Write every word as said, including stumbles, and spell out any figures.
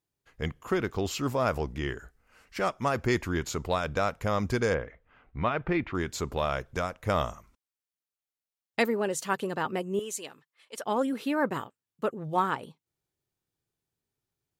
and critical survival gear. Shop my patriot supply dot com today. my patriot supply dot com. Everyone is talking about magnesium. It's all you hear about. But why?